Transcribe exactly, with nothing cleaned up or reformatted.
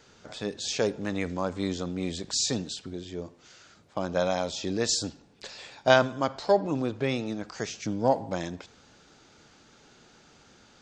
It's shaped many of my views on music since, because you'll find that out as you listen. Um, my problem with being in a Christian rock band